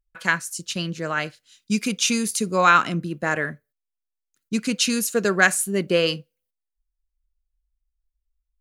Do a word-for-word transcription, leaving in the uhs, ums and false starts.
podcast to change your life. You could choose to go out and be better. You could choose for the rest of the day